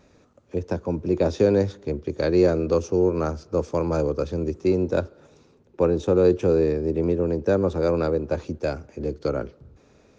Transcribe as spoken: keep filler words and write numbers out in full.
estas complicaciones que implicarían dos urnas, dos formas de votación distintas, por el solo hecho de dirimir una interna o sacar una ventajita electoral.